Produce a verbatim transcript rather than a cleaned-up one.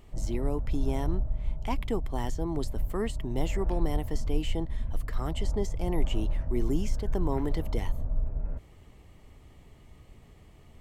zero p m, ectoplasm was the first measurable manifestation of consciousness energy released at the moment of death.